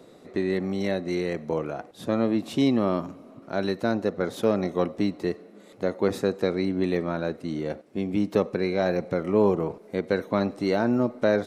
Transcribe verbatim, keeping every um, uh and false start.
Epidemia di Ebola. Sono vicino alle tante persone colpite da questa terribile malattia. Vi invito a pregare per loro e per quanti hanno perso